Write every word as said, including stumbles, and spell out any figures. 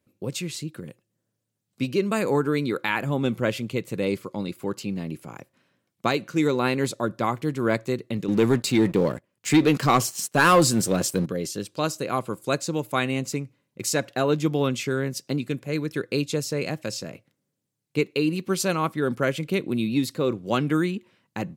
What's your secret? Begin by ordering your at-home impression kit today for only fourteen ninety-five. Bite Clear aligners are doctor-directed and delivered to your door. Treatment costs thousands less than braces, plus they offer flexible financing, accept eligible insurance, and you can pay with your H S A F S A. Get eighty percent off your impression kit when you use code WONDERY at